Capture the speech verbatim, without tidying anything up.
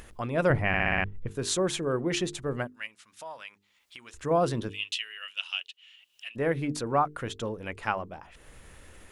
On the other hand, if the sorcerer wishes to prevent rain from falling, he withdraws into the interior of the hut, and there heats a rock crystal in a calabash.